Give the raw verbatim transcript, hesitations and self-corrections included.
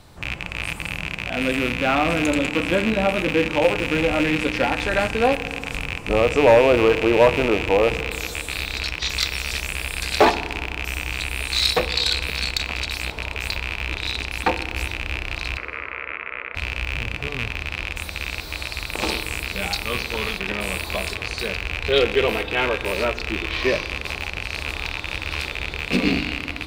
And like it was down, and then like, but didn't it have like a big culvert to bring it underneath the tracks right after that? No, it's a long way away. We walked into the forest. Yeah, those photos are gonna look fucking sick. They look good on my camera phone. That's a piece of shit.